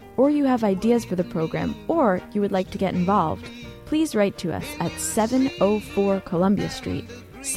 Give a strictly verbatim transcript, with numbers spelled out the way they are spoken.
or you have ideas for the program, or you would like to get involved, please write to us at seven oh four Columbia Street,